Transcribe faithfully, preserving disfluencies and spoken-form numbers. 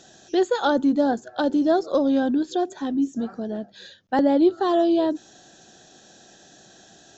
مثل آدیداس، آدیداس اقیانوس را تمیز می‌کند و در این فرآیند